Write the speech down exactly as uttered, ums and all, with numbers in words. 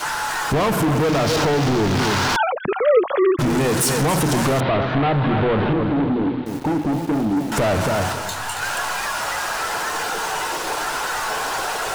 One footballer scored goal. Net. One photographer snapped the ball. Guys, guys.